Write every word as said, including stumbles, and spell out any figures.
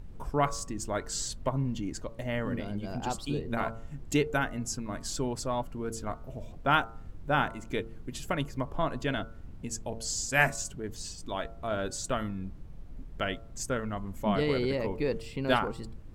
crust is like spongy, it's got air in no, it, and you no, can just eat that, not. dip that in some like sauce afterwards. You're like, oh, that that is good. Which is funny because my partner Jenna is obsessed with like uh, stone baked, stone oven fired, yeah, whatever yeah, they're called. Good. She knows that, what she's